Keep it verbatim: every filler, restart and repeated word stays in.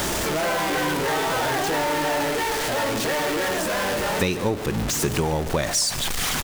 They opened the door west.